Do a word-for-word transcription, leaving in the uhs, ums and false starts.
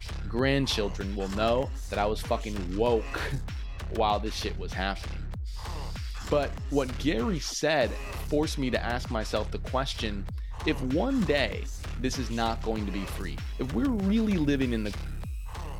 grandchildren will know that I was fucking woke while this shit was happening. But what Gary said forced me to ask myself the question, if one day this is not going to be free, if we're really living in the